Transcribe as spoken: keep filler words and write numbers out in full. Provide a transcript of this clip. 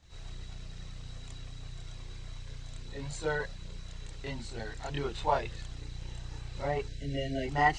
insert, insert. I'll do it twice, right? And then like match